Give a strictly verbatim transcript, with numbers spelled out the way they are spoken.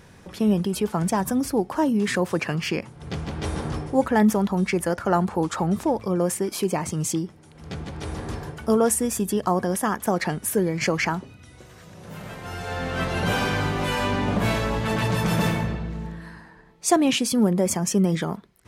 偏远地区房价增速快于首府城市。乌克兰总统指责特朗普重复俄罗斯虚假信息。俄罗斯袭击敖德萨，造成四人受伤。下面是新闻的详细内容。